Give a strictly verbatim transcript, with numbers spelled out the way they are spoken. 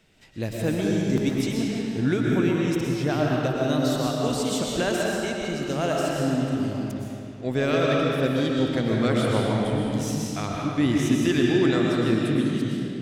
La famille des victimes, le Premier ministre Gérald Darmanin sera aussi sur place et présidera la cérémonie. On verra avec la famille pour qu'un hommage soit rendu à Roubaix. C'était les mots lundi du ministre.